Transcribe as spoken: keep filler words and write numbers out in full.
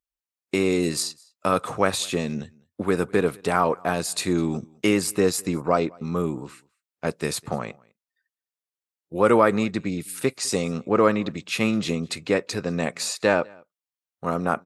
is a question with a bit of doubt as to, is this the right move at this point? What do I need to be fixing? What do I need to be changing to get to the next step where I'm not